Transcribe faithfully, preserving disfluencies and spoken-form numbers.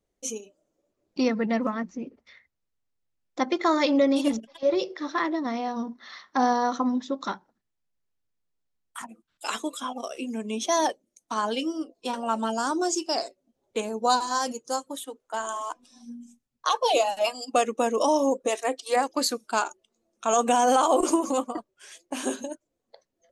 sih. Iya benar banget sih. Tapi kalau Indonesia Iya, sendiri, kakak ada nggak yang eh, kamu suka? aduh, aku kalau Indonesia paling yang lama-lama sih kayak Dewa gitu aku suka. Apa ya yang baru-baru? Oh, Bernadria aku suka. Kalau galau.